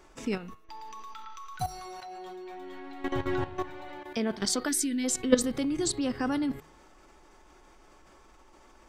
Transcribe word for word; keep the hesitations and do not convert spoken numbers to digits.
En otras ocasiones, los detenidos viajaban en